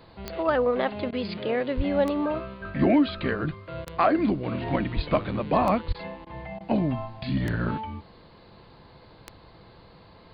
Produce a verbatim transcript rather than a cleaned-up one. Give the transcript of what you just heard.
So I won't have to be scared of you anymore? You're scared? I'm the one who's going to be stuck in the box. Oh dear.